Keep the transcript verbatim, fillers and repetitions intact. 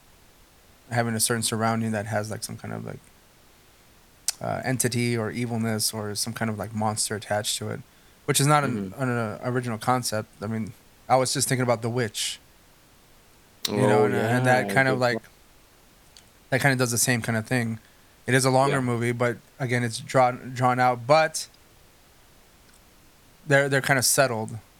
having a certain surrounding that has like some kind of like uh, entity or evilness or some kind of like monster attached to it, which is not an, Mm-hmm. an uh, original concept. I mean, I was just thinking about The Witch, you know, Oh and, uh, and that yeah, kind of good like point. that kind of does the same kind of thing. It is a longer Yeah. movie, but again, it's drawn drawn out, but they're they're kind of settled.